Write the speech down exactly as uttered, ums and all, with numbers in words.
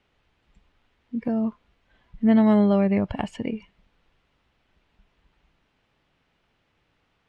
Go. And then I'm going to lower the opacity.